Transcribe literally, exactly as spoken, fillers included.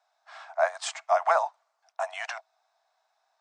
Uh, it's tr- I will, and you do...